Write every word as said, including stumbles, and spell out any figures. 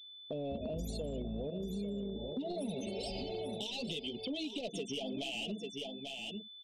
Uh, I'm sorry, what are you? I'll give you three guesses, young man, young man.